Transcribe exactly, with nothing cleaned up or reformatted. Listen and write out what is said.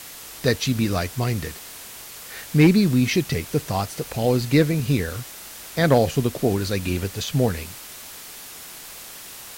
that ye be like-minded. Maybe we should take the thoughts that Paul is giving here, and also the quote as I gave it this morning,